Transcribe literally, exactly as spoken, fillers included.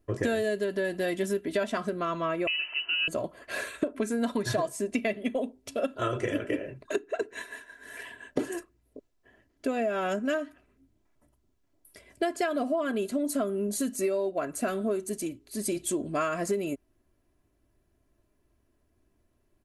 Okay. 对对对对对，就是比较像是妈妈用那种，不是那种小吃店用的。OK OK。对啊，那那这样的话，你通常是只有晚餐会自己自己煮吗？还是你